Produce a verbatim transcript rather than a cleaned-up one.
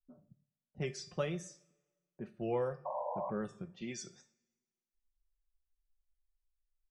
takes place before the birth of Jesus.